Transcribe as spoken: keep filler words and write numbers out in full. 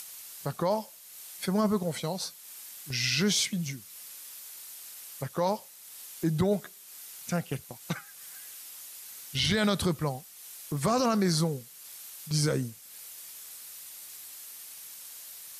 D'accord? Fais-moi un peu confiance. Je suis Dieu. D'accord? Et donc, t'inquiète pas. J'ai un autre plan. Va dans la maison d'Isaïe.